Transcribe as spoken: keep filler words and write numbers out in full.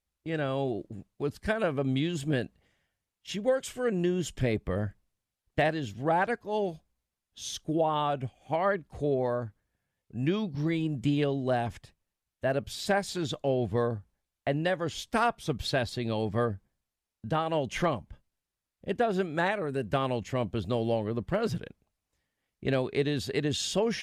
you know, with kind of amusement, she works for a newspaper that is radical, squad, hardcore, new Green Deal left that obsesses over and never stops obsessing over Donald Trump. It doesn't matter that Donald Trump is no longer the president. You know, it is it is social.